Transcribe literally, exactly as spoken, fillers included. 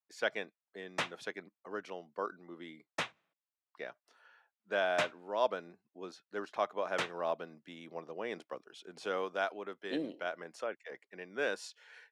second in the second original Burton movie, yeah, that Robin was, there was talk about having Robin be one of the Wayans brothers. And so that would have been mm. Batman's sidekick. And in this,